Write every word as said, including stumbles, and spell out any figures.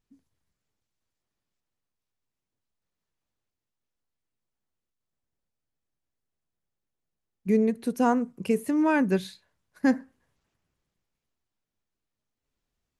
Günlük tutan kesim vardır.